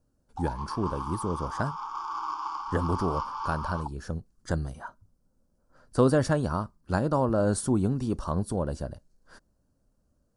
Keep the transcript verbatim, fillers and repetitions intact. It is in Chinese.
远处的一座座山，忍不住感叹了一声：“真美啊！”走在山崖，来到了宿营地旁，坐了下来。